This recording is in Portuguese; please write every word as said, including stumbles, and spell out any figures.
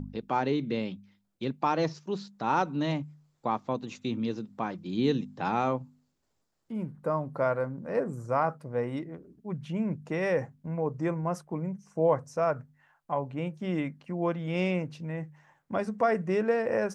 reparei bem. Ele parece frustrado, né? Com a falta de firmeza do pai dele e tal. Então, cara, é exato, velho. O Jim quer um modelo masculino forte, sabe? Alguém que, que o oriente, né? Mas o pai dele é, é